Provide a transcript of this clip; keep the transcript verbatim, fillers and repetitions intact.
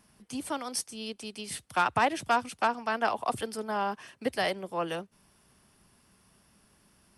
die von uns, die, die, die Spra- beide Sprachen sprachen, waren da auch oft in so einer MittlerInnenrolle.